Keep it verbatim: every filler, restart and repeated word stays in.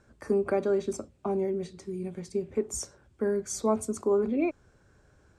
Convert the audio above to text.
Congratulations on your admission to the University of Pittsburgh Swanson School of Engineering.